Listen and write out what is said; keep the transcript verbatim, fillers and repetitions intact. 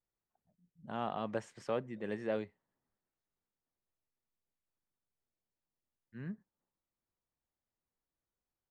اه اه، بس بس ودي ده لذيذ قوي. امم.